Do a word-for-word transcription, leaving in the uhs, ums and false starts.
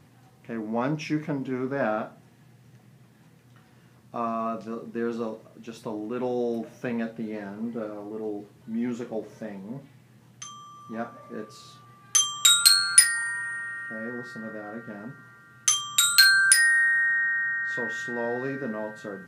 Okay, once you can do that, uh, the, there's a just a little thing at the end, a little musical thing. Yep, it's... Okay, listen to that again. So slowly the notes are